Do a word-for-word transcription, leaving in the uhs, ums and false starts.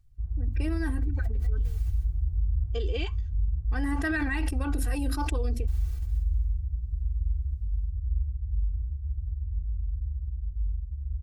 اوكي، وانا هتابع برضه. الايه؟ وانا هتابع معاكي برضه في اي خطوه وانت.